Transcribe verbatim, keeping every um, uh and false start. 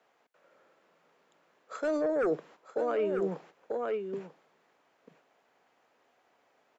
Hello, how are you? How are you?